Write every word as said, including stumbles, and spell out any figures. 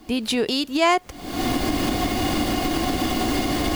Did you eat yet?